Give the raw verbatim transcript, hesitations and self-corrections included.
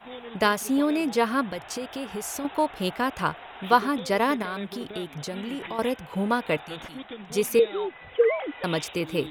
दासियों ने जहाँ बच्चे के हिस्सों को फेंका था, वहाँ जरा नाम की एक जंगली औरत घूमा करती थी, जिसे लोग समझते थे।